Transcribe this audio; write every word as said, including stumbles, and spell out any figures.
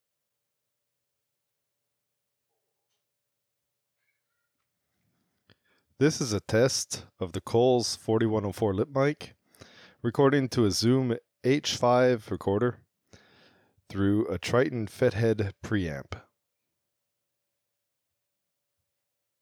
This is a test of the Coles forty-one oh four lip mic, recording to a Zoom H five recorder through a Triton Fethead preamp.